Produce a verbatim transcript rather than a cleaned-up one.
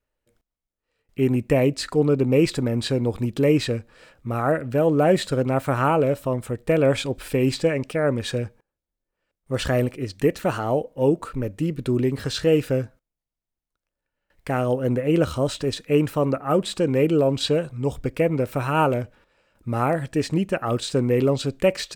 In die tijd konden de meeste mensen nog niet lezen, maar wel luisteren naar verhalen van vertellers op feesten en kermissen. Waarschijnlijk is dit verhaal ook met die bedoeling geschreven. Karel en de Elegast is een van de oudste Nederlandse, nog bekende verhalen, maar het is niet de oudste Nederlandse tekst